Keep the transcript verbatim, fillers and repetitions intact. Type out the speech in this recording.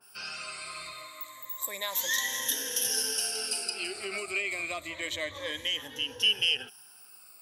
Goedenavond. U, u moet rekenen dat hij dus uit uh, negentien tien...